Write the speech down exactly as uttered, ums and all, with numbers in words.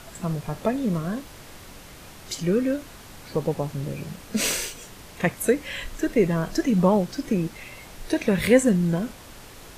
Самый факт понимаю. Pilule, je vois pas passer une déjeuner. Fait que tu sais, tout est dans, tout est bon, tout est, tout le raisonnement